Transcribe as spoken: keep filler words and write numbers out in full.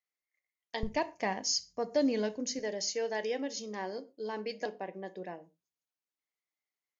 En cap cas pot tenir la consideració d'àrea marginal l'àmbit del parc natural.